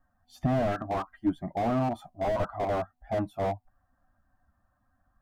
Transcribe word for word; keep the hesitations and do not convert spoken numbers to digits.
Staiard worked using oils, watercolor, pencil.